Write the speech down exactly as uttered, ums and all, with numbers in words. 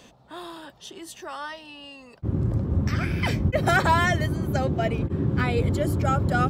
She's trying. This is so funny. I just dropped off